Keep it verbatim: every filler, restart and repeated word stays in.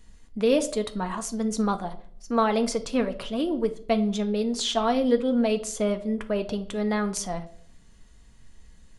There stood my husband's mother, smiling satirically, with Benjamin's shy little maid-servant waiting to announce her.